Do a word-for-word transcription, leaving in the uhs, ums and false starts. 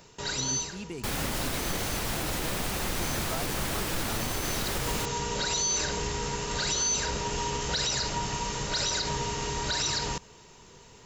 eBay.